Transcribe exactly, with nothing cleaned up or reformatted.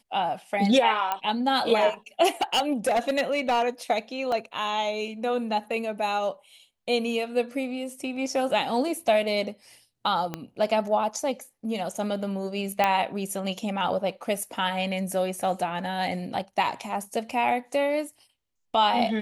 uh franchise. Yeah. I'm not yeah. like I'm definitely not a Trekkie. Like I know nothing about any of the previous T V shows. I only started um like I've watched like, you know, some of the movies that recently came out with like Chris Pine and Zoe Saldana and like that cast of characters. But mm-hmm.